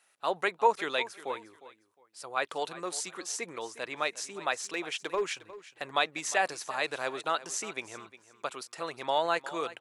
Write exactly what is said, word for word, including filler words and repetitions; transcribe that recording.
I'll break both your legs for you. So I told him those secret signals that he might see my slavish devotion, and might be satisfied that I was not deceiving him, but was telling him all I could.